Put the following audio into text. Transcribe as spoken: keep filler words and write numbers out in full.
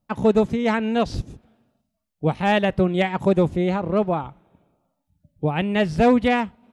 يأخذ فيها النصف وحالة يأخذ فيها الربع، وأن الزوجة